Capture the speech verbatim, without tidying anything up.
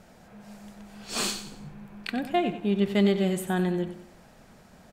Okay, you defended his son in the